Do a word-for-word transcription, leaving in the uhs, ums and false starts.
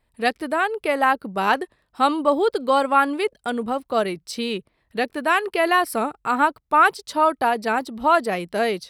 रक्तदान कयलाक बाद हम बहुत गौरवान्वित अनुभव करैत छी, रक्तदान कयलासँ अहाँक पाँच छओटा जाँच भऽ जाइत अछि।